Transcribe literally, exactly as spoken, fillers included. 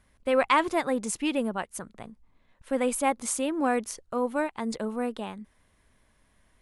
They were evidently disputing about something, for they said the same words over and over again.